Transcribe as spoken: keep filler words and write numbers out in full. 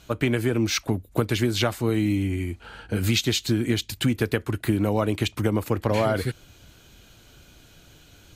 a pena vermos quantas vezes já foi visto este, este tweet, até porque na hora em que este programa for para o ar